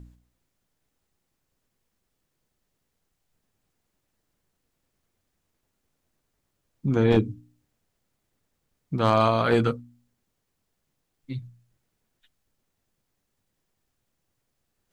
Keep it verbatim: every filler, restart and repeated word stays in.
ده ايه ده؟ ده ايه ده؟